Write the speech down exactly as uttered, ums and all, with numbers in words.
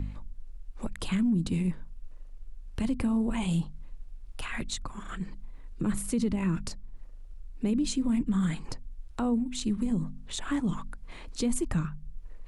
What can we do? Better go away. Carriage gone. Must sit it out. Maybe she won't mind. Oh, she will. Shylock. Jessica.